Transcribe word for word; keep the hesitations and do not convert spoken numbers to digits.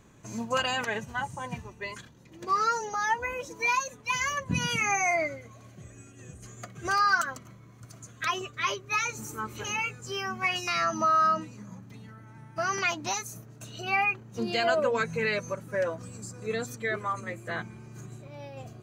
Whatever, it's not funny, Poopy. Mom, Mother stays down there. Mom, I I just scared you right now, Mom. Mom, I just scared you. Ya no te voy a querer por feo. You don't scare Mom like that.